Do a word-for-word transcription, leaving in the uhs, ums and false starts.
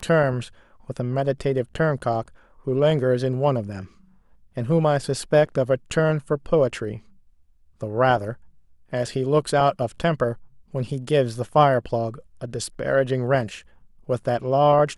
terms with a meditative turncock who lingers in one of them, and whom I suspect of a turn for poetry, the rather, as he looks out of temper when he gives the fire-plug a disparaging wrench with that large